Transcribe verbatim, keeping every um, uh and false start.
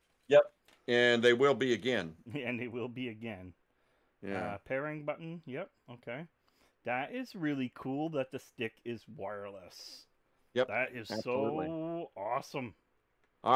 Yep. And they will be again. And they will be again. Yeah. Uh, pairing button. Yep. Okay. That is really cool that the stick is wireless. Yep. That is absolutely so awesome.